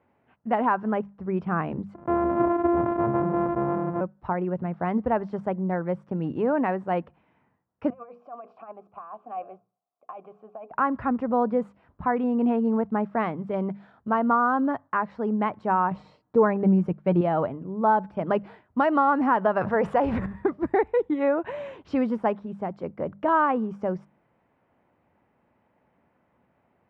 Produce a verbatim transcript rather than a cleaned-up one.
That happened like three times. A party with my friends, but I was just like nervous to meet you, and I was like, because so much time has passed, and I was, I just was like, I'm comfortable just partying and hanging with my friends. And my mom actually met Josh during the music video and loved him. Like, my mom had love at first sight for, for you. She was just like, he's such a good guy. He's so